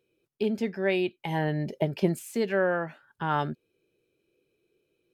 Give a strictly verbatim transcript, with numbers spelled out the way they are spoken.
integrate and and consider um,